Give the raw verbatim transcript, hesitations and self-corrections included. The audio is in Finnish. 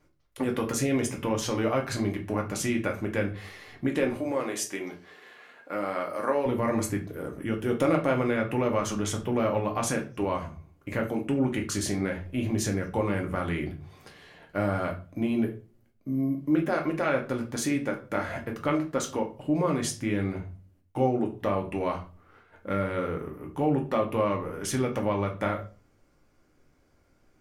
Ja tuota, siihen, mistä tuossa oli jo aikaisemminkin puhetta siitä, että miten, miten humanistin ää, rooli varmasti jo, jo tänä päivänä ja tulevaisuudessa tulee olla asettua ikään kuin tulkiksi sinne ihmisen ja koneen väliin, ää, niin mitä, mitä ajattelette siitä, että, että kannattaisiko humanistien kouluttautua, ää, kouluttautua sillä tavalla, että